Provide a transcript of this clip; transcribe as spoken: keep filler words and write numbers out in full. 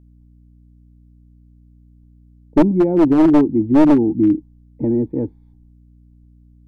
Ƙungiyar Jangoɓe Julowɓe M S S